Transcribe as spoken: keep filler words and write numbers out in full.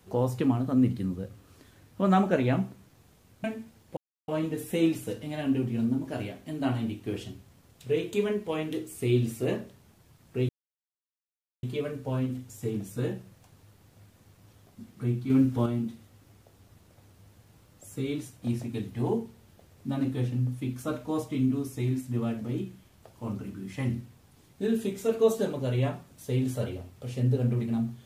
കോസ്റ്റുമാണ് തന്നിരിക്കുന്നത്. അപ്പോൾ നമുക്കറിയാം പോയിന്റ് സെയിൽസ് എങ്ങനെ കണ്ടുപിടിക്കണം നമുക്കറിയാം. എന്താണ് അതിന്റെ equation? Break even point sales break even point sales break even point sales is equal to എന്താണ് equation? Fixed cost into sales divide by contribution. ഇതിൽ ഫിക്സഡ് കോസ്റ്റ് നമുക്കറിയാം, സെയിൽസ് അറിയാം, പക്ഷെ എന്ത് കണ്ടുപിടിക്കണം?